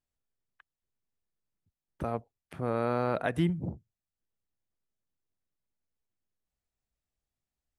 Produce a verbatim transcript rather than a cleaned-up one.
طب آه، قديم.